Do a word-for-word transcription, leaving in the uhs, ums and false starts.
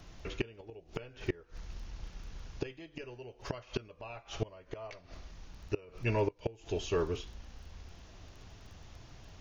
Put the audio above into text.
It's getting a little bent here. They did get a little crushed in the box when I got them, the, you know, the Postal Service.